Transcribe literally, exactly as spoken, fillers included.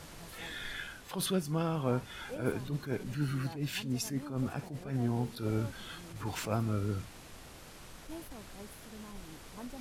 Françoise Marr, euh, euh, donc euh, vous vous définissez comme accompagnante euh, pour femmes euh,